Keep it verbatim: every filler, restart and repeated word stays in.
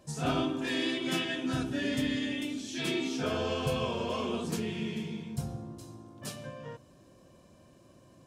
Something in the things she shows me.